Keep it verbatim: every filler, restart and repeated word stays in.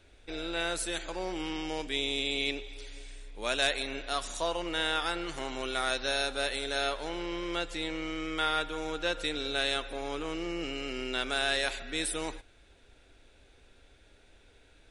إلا سحر مبين ولئن أخرنا عنهم العذاب إلى أمة معدودة ليقولن ما يحبسه